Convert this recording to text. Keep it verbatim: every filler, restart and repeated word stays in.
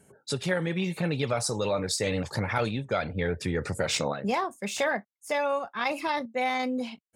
So Kara, maybe you kind of give us a little understanding of kind of how you've gotten here through your professional life. Yeah, for sure. So I have been